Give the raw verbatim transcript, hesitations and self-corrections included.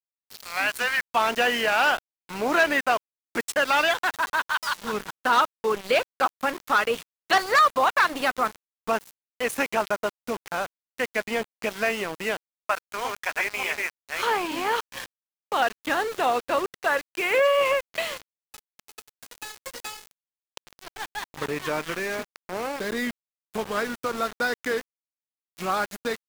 वैसे भी पांजा ही है, मुरे नहीं था पीछे ला लिया। मुर्दा बोले कफन फाड़े, गल्ला बहुत आंदियां तुहानू। बस इसे गल दा दुख है कि कदियां गल्लां ही आउंदियां पर तू कदे नहीं है। हाय पर जान लॉग आउट करके बड़े जागड़े हैं। तेरी मोबाइल तो लगता है कि राज दे